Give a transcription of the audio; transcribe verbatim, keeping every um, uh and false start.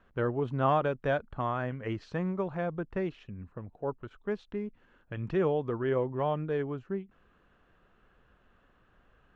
There was not at that time a single habitation from Corpus Christi until the Rio Grande was reached.